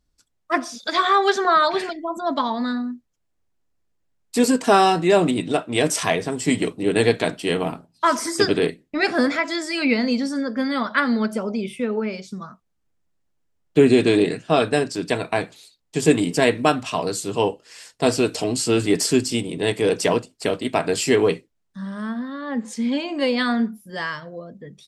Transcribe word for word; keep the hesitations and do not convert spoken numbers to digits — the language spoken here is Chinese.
啊，他为什么为什么你装这么薄呢？就是它要你让你要踩上去有有那个感觉吧，哦，其实对不对？有没有可能它就是这个原理，就是那跟那种按摩脚底穴位是吗？对对对对，它有那样子这样哎，就是你在慢跑的时候，但是同时也刺激你那个脚底脚底板的穴位。啊，这个样子啊，我的天。